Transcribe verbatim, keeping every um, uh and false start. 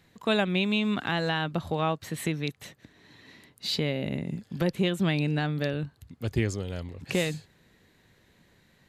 כל המימים על הבחורה האובססיבית, ש... But here's my number. But here's my number. כן.